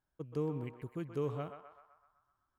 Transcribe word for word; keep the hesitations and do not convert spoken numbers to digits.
ᱫᱚ ᱢᱤᱫ ᱴᱩᱠᱩᱡ ᱫᱚ ᱦᱟᱸᱜ